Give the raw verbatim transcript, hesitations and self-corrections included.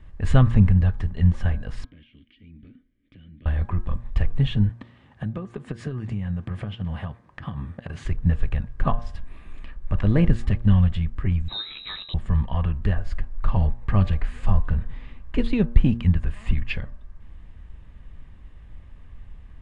is something conducted inside a special chamber done by a group of technicians, and both the facility and the professional help come at a significant cost. But the latest technology preview from Autodesk, called Project Falcon, gives you a peek into the future.